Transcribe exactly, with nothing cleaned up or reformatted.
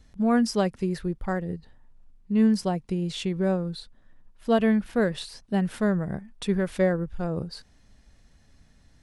Morns like these we parted, noons like these she rose, fluttering first, then firmer, to her fair repose.